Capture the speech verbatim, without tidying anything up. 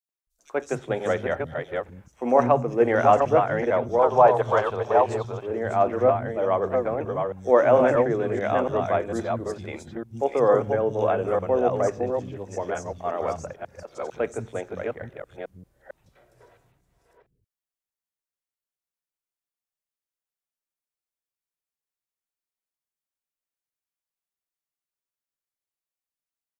Click this link right here, right here. For more help with linear algebra, check out Worldwide Differential Equations with Linear Algebra by Robert McCohen, or Elementary Linear Algebra by Bruce Alberstein. Both are available at an affordable price in digital format on our website. So click this link right here.